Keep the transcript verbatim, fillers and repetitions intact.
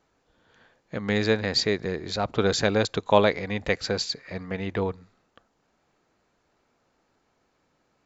Amazon has said that it's up to the sellers to collect any taxes and many don't